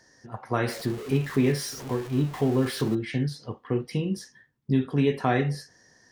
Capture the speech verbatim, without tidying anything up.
applies to aqueous or apolar solutions of proteins, nucleotides,